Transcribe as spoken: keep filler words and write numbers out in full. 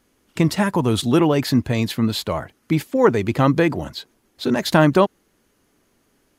can tackle those little aches and pains from the start, before they become big ones. So next time, don't